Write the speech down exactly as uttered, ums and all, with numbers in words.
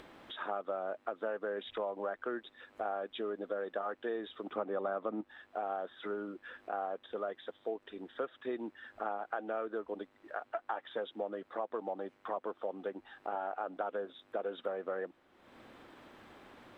have a, a very, very strong record uh, during the very dark days from twenty eleven uh, through uh, to the likes of fourteen fifteen, uh, and now they're going to access money, proper money, proper funding, uh, and that is that is very, very important.